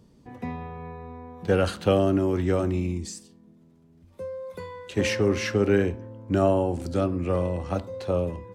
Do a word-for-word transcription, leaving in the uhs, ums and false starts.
درختان عریانی است که شرشر ناودان را حتی